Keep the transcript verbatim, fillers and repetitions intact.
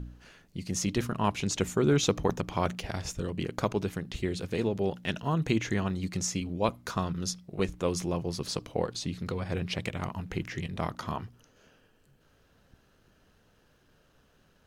You can see different options to further support the podcast. There will be a couple different tiers available, and on Patreon you can see what comes with those levels of support. So you can go ahead and check it out on patreon dot com.